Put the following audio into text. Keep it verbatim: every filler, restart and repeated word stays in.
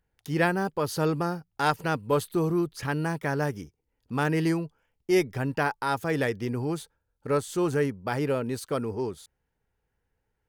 किराना पसलमा आफ्ना वस्तुहरू छान्नका लागि मानिलिऊँ एक घन्टा आफैलाई दिनुहोस् र सोझै बाहिर निस्कनुहोस्।